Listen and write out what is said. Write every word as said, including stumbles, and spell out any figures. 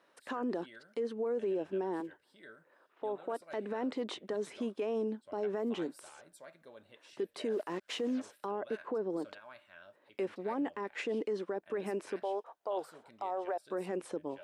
conduct is worthy of man. For what advantage does he gain by vengeance? The two actions are equivalent. If one action is reprehensible, both are reprehensible.